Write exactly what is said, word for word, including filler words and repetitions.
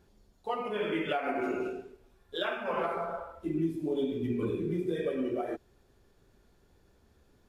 contraire bi la même chose lan moo tax Iblis moo leen di dimbale Iblis day bañ ñu bàyyi